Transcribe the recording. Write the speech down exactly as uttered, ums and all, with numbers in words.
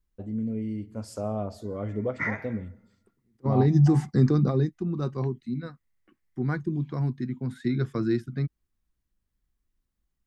diminuir cansaço, ajudou bastante também. Então, Mas, além de tu, então, além de tu mudar tua rotina, por mais que tu mude tua rotina e consiga fazer isso, tu tem